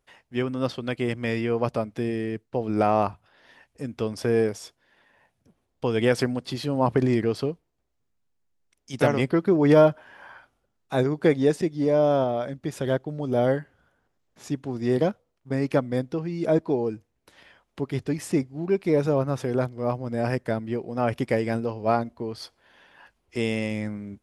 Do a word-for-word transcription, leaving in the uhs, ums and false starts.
Vivo en una zona que es medio bastante poblada, entonces podría ser muchísimo más peligroso. Y también Claro, creo que voy a, algo que haría sería empezar a acumular, si pudiera, medicamentos y alcohol, porque estoy seguro que esas van a ser las nuevas monedas de cambio una vez que caigan los bancos,